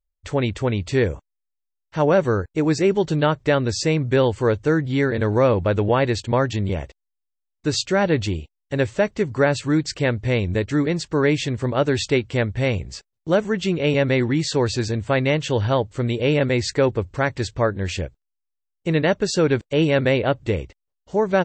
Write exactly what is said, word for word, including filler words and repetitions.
twenty twenty-two. However, it was able to knock down the same bill for a third year in a row by the widest margin yet. The strategy, an effective grassroots campaign that drew inspiration from other state campaigns, leveraging A M A resources and financial help from the A M A scope of practice partnership. In an episode of A M A Update, Horvath